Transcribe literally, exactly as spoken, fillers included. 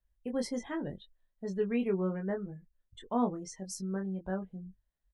It was his habit, as the reader will remember, to always have some money about him.